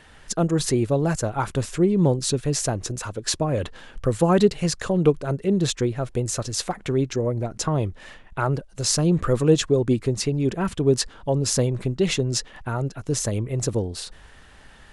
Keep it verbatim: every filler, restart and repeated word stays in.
and receive a letter after three months of his sentence have expired, provided his conduct and industry have been satisfactory during that time, and the same privilege will be continued afterwards on the same conditions and at the same intervals.